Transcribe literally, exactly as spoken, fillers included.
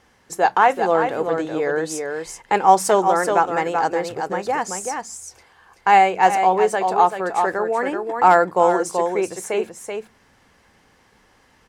that I've that learned, I've over, learned the years, over the years, and also, and also learned about learned many about others, many with, others my with my guests. I, as I, always, as like, always to like to offer a trigger, trigger warning. warning. Our goal Our is goal to create, is to create a safe, safe